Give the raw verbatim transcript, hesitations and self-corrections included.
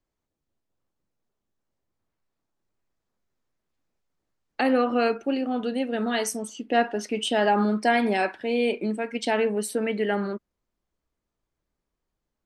Alors, euh, pour les randonnées, vraiment, elles sont super parce que tu as la montagne et après, une fois que tu arrives au sommet de la montagne,